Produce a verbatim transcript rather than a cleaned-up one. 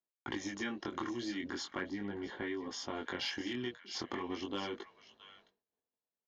Президента Грузии господина Михаила Саакашвили сопровождают